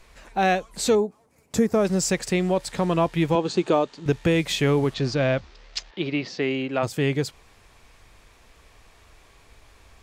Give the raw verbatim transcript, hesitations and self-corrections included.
Uh, so, two thousand sixteen, what's coming up? You've obviously got the big show, which is uh, E D C Las Vegas.